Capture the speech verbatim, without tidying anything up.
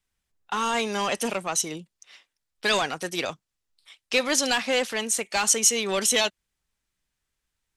Ay, no, esto es re fácil. Pero bueno, te tiro. ¿Qué personaje de Friends se casa y se divorcia?